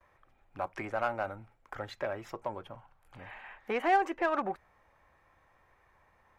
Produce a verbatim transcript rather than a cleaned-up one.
납득이 잘 안 가는 그런 시대가 있었던 거죠. 네. 이 사형 집행으로 목